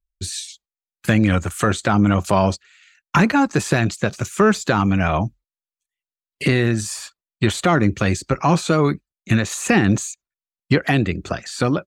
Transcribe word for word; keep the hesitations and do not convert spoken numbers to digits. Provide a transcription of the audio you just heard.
thing, you know, the first domino falls. I got the sense that the first domino is your starting place, but also, in a sense, your ending place. So let,